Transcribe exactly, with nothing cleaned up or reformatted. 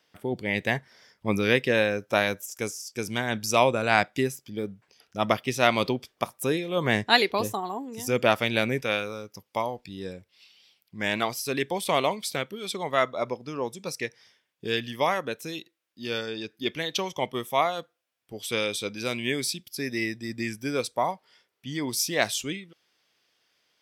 Fois au printemps, on dirait que c'est quasiment bizarre d'aller à la piste puis là, d'embarquer sur la moto puis de partir. Là, mais, ah, les pauses sont longues. C'est hein? ça, puis à la fin de l'année, tu repars. Puis, euh... Mais non, c'est ça, les pauses sont longues, puis c'est un peu ça qu'on va aborder aujourd'hui parce que euh, l'hiver, ben, tu sais, il y a, y, a, y a plein de choses qu'on peut faire pour se, se désennuyer aussi, puis tu sais, des, des, des idées de sport, puis aussi à suivre.